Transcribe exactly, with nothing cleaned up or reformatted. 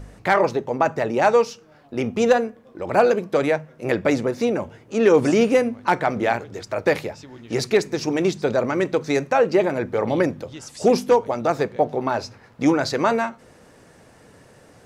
carros de combate aliados le impidan lograr la victoria en el país vecino y le obliguen a cambiar de estrategia. Y es que este suministro de armamento occidental llega en el peor momento, justo cuando hace poco más de una semana